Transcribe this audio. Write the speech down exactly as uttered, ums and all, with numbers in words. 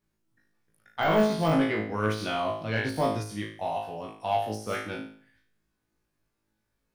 I almost just want to make it worse now. Like, I just want this to be awful, an awful segment.